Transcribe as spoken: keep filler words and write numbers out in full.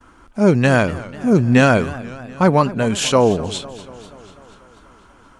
Oh no, oh no, I want no souls.